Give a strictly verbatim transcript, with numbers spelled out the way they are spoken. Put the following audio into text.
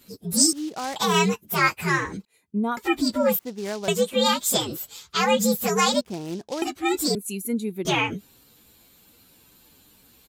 V E R M dot com. Not for people with severe allergic reactions, allergies to lidocaine, or the proteins used in Juvederm.